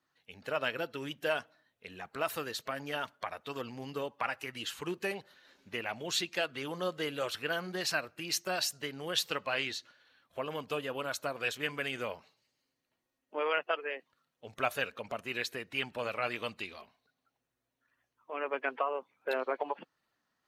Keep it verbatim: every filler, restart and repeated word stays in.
Entrada gratuita en la Plaza de España para todo el mundo, para que disfruten de la música de uno de los grandes artistas de nuestro país. Juanlo Montoya, buenas tardes, bienvenido. Muy buenas tardes. Un placer compartir este tiempo de radio contigo. Bueno, pues encantado, de verdad, como